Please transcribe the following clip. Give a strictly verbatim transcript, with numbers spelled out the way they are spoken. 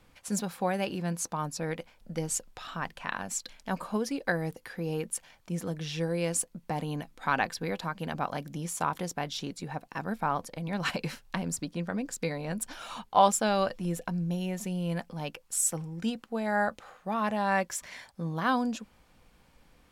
since before they even sponsored this podcast. Now, Cozy Earth creates these luxurious bedding products. We are talking about like the softest bed sheets you have ever felt in your life. I'm speaking from experience. Also, these amazing like sleepwear products, lounge